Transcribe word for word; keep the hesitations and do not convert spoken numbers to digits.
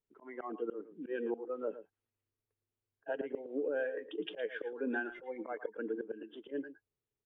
coming onto the main road on the had to go uh, Cash Road and then flowing back up into the village again.